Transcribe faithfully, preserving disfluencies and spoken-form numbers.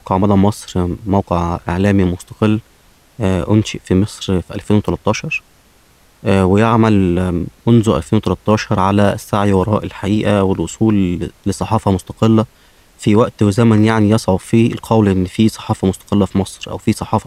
موقع مدى مصر موقع إعلامي مستقل أنشئ في مصر في ألفين وتلتاشر، ويعمل منذ ألفين وتلتاشر على السعي وراء الحقيقة والوصول لصحافة مستقلة في وقت وزمن يعني يصعب فيه القول إن في صحافة مستقلة في مصر أو في صحافة